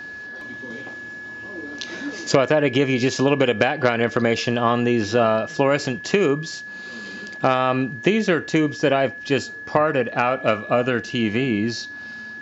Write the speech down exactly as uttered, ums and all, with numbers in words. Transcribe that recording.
So I thought I'd give you just a little bit of background information on these uh, fluorescent tubes. Um, these are tubes that I've just parted out of other T Vs.